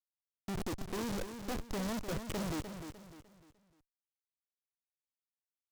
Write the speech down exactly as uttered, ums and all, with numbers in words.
On se trouve fortement perturbé.